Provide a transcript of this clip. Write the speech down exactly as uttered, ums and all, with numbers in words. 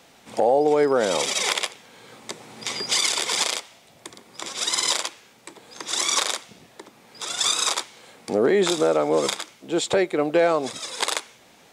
all the way around. And the reason that I'm going to just taking them down